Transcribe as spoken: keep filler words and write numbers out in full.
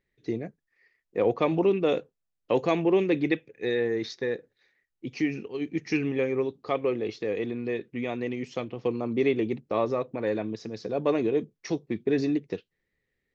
yine. E, Okan Burun da Okan Burun da gidip e, işte iki yüz üç yüz milyon euroluk kadroyla işte elinde dünyanın en iyi üç santraforundan biriyle gidip de Ağzı Alkmaar'a elenmesi mesela bana göre çok büyük bir rezilliktir.